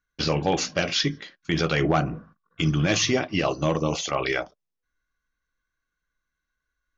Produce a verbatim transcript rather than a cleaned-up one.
Des del Golf Pèrsic fins a Taiwan, Indonèsia i el nord d'Austràlia.